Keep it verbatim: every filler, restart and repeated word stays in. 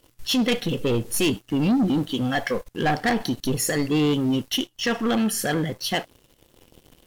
Chinta kebe zi gyun yinki ngadro lata ki kesa le ngi chi choklam sala chak.